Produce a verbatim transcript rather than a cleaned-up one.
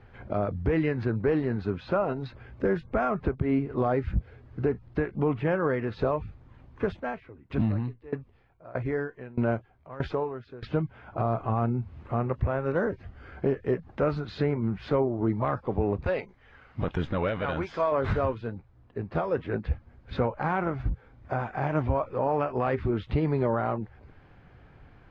uh, billions and billions of suns, there's bound to be life that, that will generate itself just naturally, just mm-hmm. like it did uh, here in uh, our solar system uh, on, on the planet Earth. It, it doesn't seem so remarkable a thing. But there's no evidence. Now, we call ourselves in, intelligent, so out of, uh, out of all, all that life was teeming around